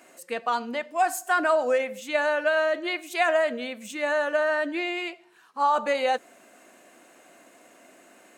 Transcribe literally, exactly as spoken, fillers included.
Wszystkie panny postanęły w zieleni, w zieleni, w zieleni, aby je